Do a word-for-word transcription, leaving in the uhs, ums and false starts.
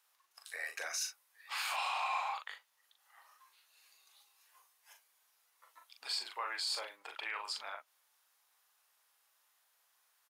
Yeah, he does. Fuck. This is where he's saying the deal, isn't it?